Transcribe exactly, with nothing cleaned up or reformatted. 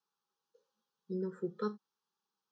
Il n'en faut pas.